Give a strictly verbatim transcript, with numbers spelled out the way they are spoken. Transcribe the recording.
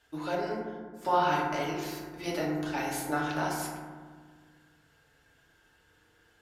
Vor halb elf wird ein Preisnachlass